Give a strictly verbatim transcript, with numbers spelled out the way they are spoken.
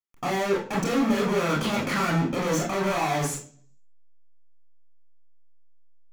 And a day laborer can't come in his overalls